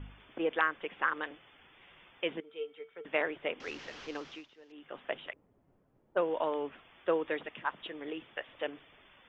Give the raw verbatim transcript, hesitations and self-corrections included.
the Atlantic salmon is endangered for the very same reason, you know, due to illegal fishing. So although there's a catch and release system,